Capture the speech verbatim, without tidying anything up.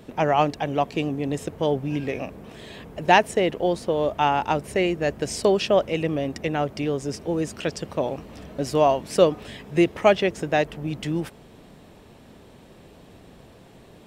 around unlocking municipal wheeling. That said, also, uh, I would say that the social element in our deals is always critical as well. So the projects that we do